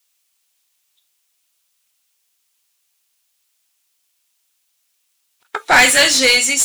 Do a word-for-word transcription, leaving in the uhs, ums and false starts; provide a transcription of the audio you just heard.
Rapaz, às vezes